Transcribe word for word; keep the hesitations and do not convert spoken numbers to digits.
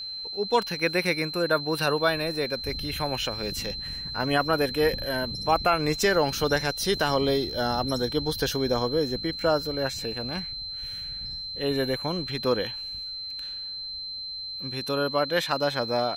উপর থেকে দেখে কিন্তু এটা বোঝার উপায় নেই যে এটাতে কি সমস্যা হয়েছে। আমি আপনাদেরকে পাতার নিচের অংশ দেখাচ্ছি, তাহলেই আপনাদেরকে বুঝতে সুবিধা হবে। এই যে পিঁপড়া চলে আসছে এখানে, এই যে দেখুন ভিতরে ভিতরের পার্টে সাদা সাদা